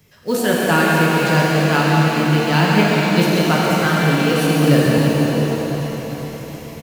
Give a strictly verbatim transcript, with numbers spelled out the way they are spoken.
उस रफ्तार से विचार करना तैयार है जिसमें पाकिस्तान के लिए सहूलत है।